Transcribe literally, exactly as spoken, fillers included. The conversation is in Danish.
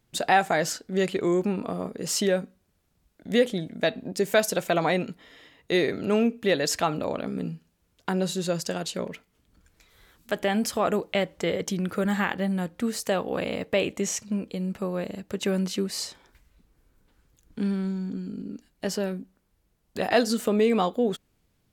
så er jeg faktisk virkelig åben, og jeg siger virkelig, hvad det første, der falder mig ind. Øh, nogle bliver lidt skræmt over det, men andre synes også, det er ret sjovt. Hvordan tror du, at øh, dine kunder har det, når du står øh, bag disken inde på, øh, på Joe and the Juice? Mm, altså, jeg har altid fået mega meget ros.